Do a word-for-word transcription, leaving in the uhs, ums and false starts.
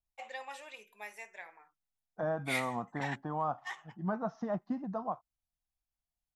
É drama jurídico, mas é drama. É drama, tem, tem uma. Mas assim, aqui ele dá uma